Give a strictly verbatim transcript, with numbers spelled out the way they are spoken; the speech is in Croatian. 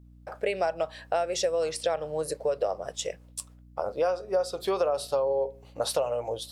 primarno a, više voliš stranu muziku od domaće? Ja, ja sam ti odrastao na stranoj muzici.